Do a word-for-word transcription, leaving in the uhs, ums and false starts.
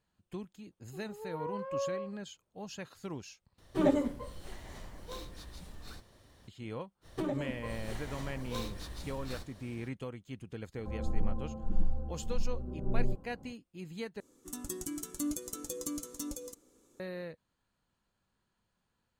Τούρκοι δεν θεωρούν τους Έλληνες ως εχθρούς. Με δεδομένη και όλη αυτή τη ρητορική του τελευταίου διαστήματος. Ωστόσο υπάρχει κάτι ιδιαίτερο. Ε,